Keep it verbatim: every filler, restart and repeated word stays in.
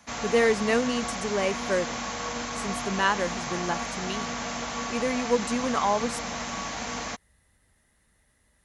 But there is no need to delay further, since the matter has been left to me. Either you will do in all respects